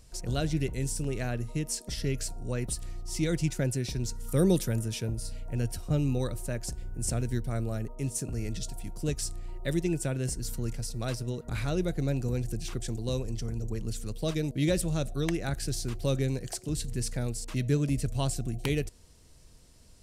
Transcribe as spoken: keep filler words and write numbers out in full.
It allows you to instantly add hits, shakes, wipes, C R T transitions, thermal transitions, and a ton more effects inside of your timeline instantly in just a few clicks. Everything inside of this is fully customizable. I highly recommend going to the description below and joining the waitlist for the plugin, where you guys will have early access to the plugin, exclusive discounts, the ability to possibly beta